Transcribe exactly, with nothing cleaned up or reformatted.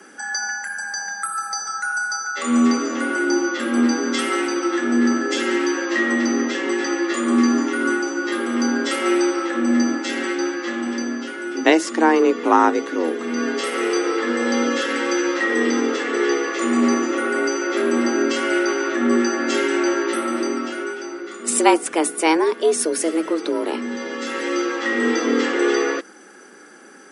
Beskrajný plávy krúg. Svetska scena i susedne kulture.